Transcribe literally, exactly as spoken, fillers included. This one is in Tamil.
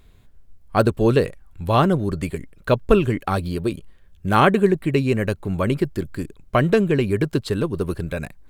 அதுபோல வான ஊர்திகள், கப்பல்கள் ஆகியவை நாடுகளுக்கிடையே நடக்கும் வணிகத்திற்கு பண்டங்களை எடுத்துச் செல்ல உதவுகின்றன.